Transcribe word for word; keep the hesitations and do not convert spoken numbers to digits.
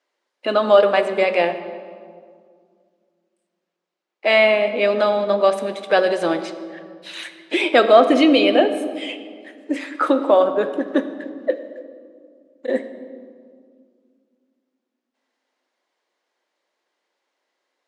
Eu não moro mais em B H. É, eu não, não gosto muito de Belo Horizonte. Eu gosto de Minas. Concordo.